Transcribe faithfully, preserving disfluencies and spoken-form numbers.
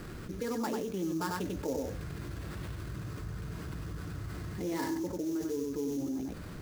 Pero maitim, bakit po? Hayaan ko pong maluto muna.